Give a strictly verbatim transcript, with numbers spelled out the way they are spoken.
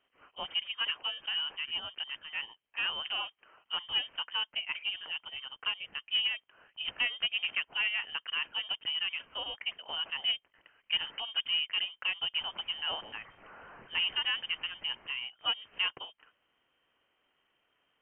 어디 시간을 볼까요? 네 시부터 시작하는 아우도 어떤 속속대 아니면 어떤 속까지 닦이는 시간까지 작가야 lakad ko sa ko kinuha kasi kinakong pati ka rin kanto kinukon yung lautan. Sa isa lang sa kanang diyatay, on na ko.